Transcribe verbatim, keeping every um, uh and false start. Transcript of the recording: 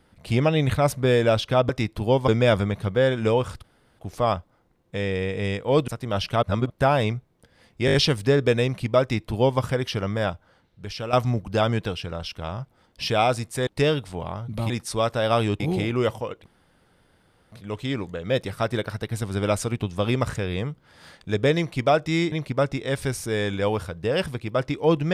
כי אם אני נכנס להשקעה בלתית רוב ב-מאה ומקבל לאורך תקופה אה, אה, עוד, קצת עם ההשקעה ב-מאתיים, יש הבדל בין אם קיבלתי את רוב החלק של ה-מאה בשלב מוקדם יותר של ההשקעה, שאז יצא יותר גבוהה, כי תשואת ה-איי אר אר יותר, כאילו יכול... לא כאילו, באמת, יכלתי לקחת את הכסף הזה ולעשות איתו דברים אחרים, לבין אם קיבלתי, אם קיבלתי אפס לאורך הדרך, וקיבלתי עוד